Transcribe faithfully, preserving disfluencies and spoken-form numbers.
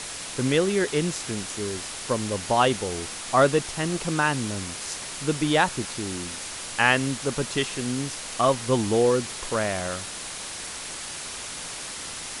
Familiar instances from the Bible are the Ten Commandments, the Beatitudes, and the petitions of the Lord's Prayer.